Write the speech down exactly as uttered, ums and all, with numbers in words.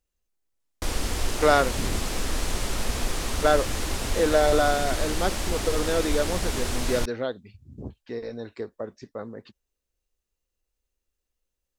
Claro, claro. El, la- la- el máximo torneo, digamos, es el Mundial de Rugby, que, en el que participan equipos.